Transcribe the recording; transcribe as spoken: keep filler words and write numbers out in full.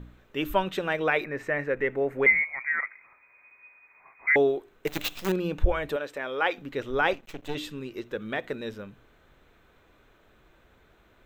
They function like light in the sense that they're both waves. So it's extremely important to understand light, because light traditionally is the mechanism